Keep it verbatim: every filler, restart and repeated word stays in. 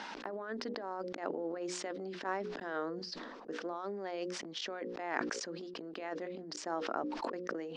I want a dog that will weigh seventy-five pounds, with long legs and short back so he can gather himself up quickly.